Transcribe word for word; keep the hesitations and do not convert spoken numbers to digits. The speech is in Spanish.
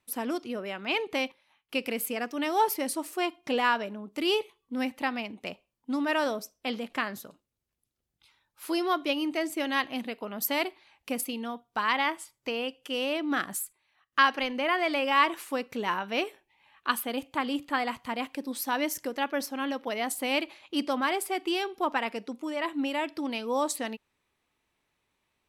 salud y obviamente que creciera tu negocio. Eso fue clave, nutrir nuestra mente. Número dos, el descanso. Fuimos bien intencional en reconocer que si no paras, te quemas. Aprender a delegar fue clave. Hacer esta lista de las tareas que tú sabes que otra persona lo puede hacer y tomar ese tiempo para que tú pudieras mirar tu negocio